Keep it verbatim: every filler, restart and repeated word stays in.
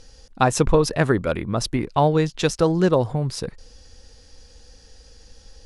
I suppose everybody must be always just a little homesick.